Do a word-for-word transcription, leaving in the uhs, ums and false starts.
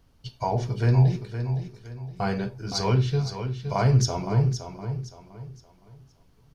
Aufwendig eine solche Weinsammlung